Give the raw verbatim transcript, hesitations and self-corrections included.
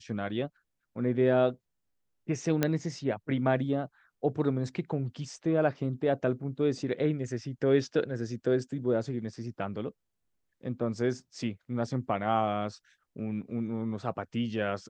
revolucionaria, una idea que sea una necesidad primaria o por lo menos que conquiste a la gente a tal punto de decir, hey, necesito esto, necesito esto y voy a seguir necesitándolo. Entonces, sí, unas empanadas, un, un- unos zapatillas,